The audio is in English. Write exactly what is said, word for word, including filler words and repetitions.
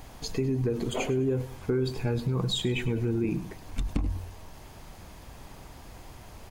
stated that Australia First has no association with the league.